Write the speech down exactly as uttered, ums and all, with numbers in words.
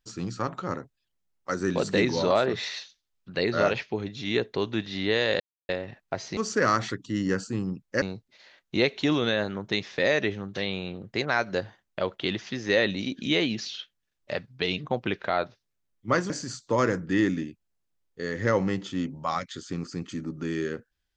assim, sabe, cara? Mas Pô, eles que dez gostam. horas, dez É. horas por dia, todo dia é, é assim. Você acha que, assim, é E é aquilo, né? Não tem férias, não tem, não tem nada. É o que ele fizer ali e é isso. É bem complicado. mas essa história dele é, realmente bate, assim, no sentido de